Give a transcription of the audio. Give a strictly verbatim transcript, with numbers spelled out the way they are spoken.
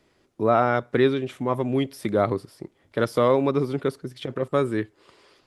Lá preso a gente fumava muito cigarros, assim. Que era só uma das únicas coisas que tinha pra fazer.